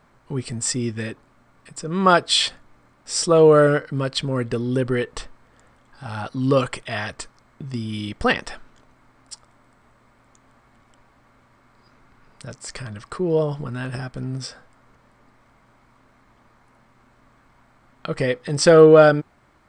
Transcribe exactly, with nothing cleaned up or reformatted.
we can see that it's a much slower, much more deliberate uh, look at the plant. That's kind of cool when that happens. Okay, and so um,